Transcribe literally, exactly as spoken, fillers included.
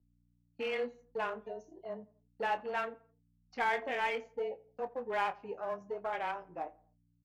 hills, mountains, and flatland characterize the topography of the barangay.